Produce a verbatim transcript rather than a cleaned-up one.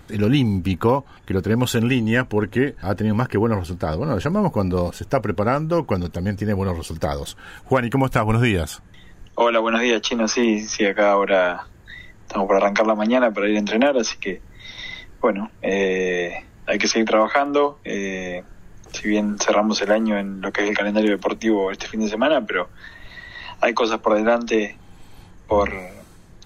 el olímpico, que lo tenemos en línea porque ha tenido más que buenos resultados. Bueno, lo llamamos cuando se está preparando, cuando también tiene buenos resultados. Juan, ¿y cómo estás? Buenos días. Hola, buenos días, Chino. Sí, sí, acá ahora estamos por arrancar la mañana para ir a entrenar, así que, bueno, eh, hay que seguir trabajando. Eh, si bien cerramos el año en lo que es el calendario deportivo este fin de semana, pero hay cosas por delante por,